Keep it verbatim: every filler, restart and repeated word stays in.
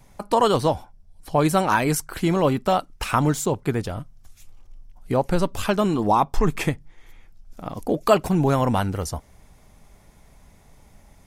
떨어져서 더 이상 아이스크림을 어디다 담을 수 없게 되자 옆에서 팔던 와플을 이렇게 꽃갈콘 모양으로 만들어서